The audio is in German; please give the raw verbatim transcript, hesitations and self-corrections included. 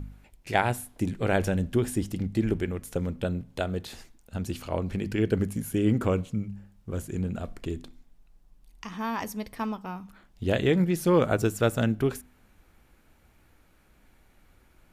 Glas oder halt so einen durchsichtigen Dildo benutzt haben und dann damit haben sich Frauen penetriert, damit sie sehen konnten, was innen abgeht. Aha, also mit Kamera. Ja, irgendwie so. Also es war so ein durch